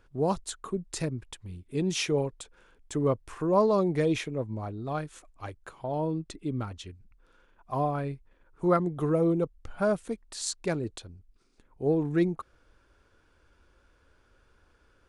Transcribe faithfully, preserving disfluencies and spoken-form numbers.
What could tempt me, in short, to a prolongation of my life, I can't imagine. I, who am grown a perfect skeleton, all wrinkled